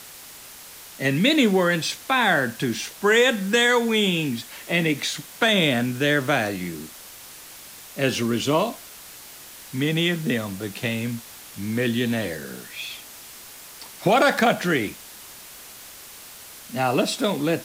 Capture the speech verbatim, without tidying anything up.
And many were inspired to spread their wings and expand their value. As a result, many of them became millionaires. What a country! Now, let's don't let